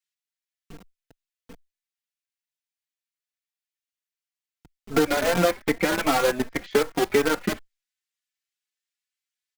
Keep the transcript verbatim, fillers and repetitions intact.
بما انك تتكلم على الاستكشاف وكده، في